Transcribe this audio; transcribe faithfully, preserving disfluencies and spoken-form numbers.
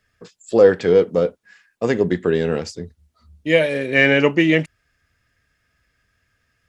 flair to it, but I think it'll be pretty interesting. Yeah, and it'll be interesting.